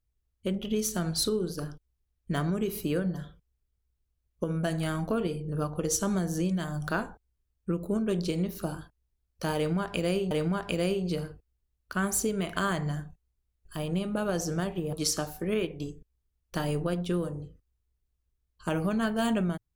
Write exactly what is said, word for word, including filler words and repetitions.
Edirisa Mushuuza na Muri Fiona. Omu Banyankore nibakoresa amazina nka Rukundo Jennifer, Taremwa Elijah, Kansiime Anna, Ainembabazi Maria, Gisa Fred, Taibwa John. Hariho n'agandi